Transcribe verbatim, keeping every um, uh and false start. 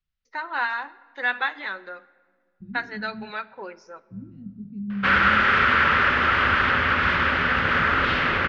Está lá trabalhando, fazendo alguma coisa.